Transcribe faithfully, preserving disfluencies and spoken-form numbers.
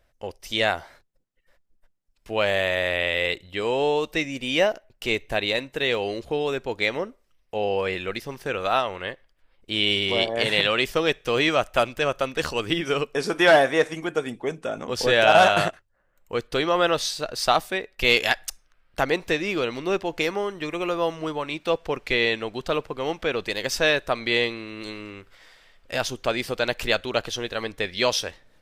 Hostia, pues yo te diría que estaría entre o un juego de Pokémon o el Horizon Zero Dawn, ¿eh? Y en el Pues Horizon estoy bastante, bastante jodido. eso te iba a decir, cincuenta-cincuenta, O ¿no? O sea, está... o estoy más o menos sa- safe, que ah, también te digo, en el mundo de Pokémon yo creo que lo vemos muy bonitos porque nos gustan los Pokémon, pero tiene que ser también eh, asustadizo tener criaturas que son literalmente dioses.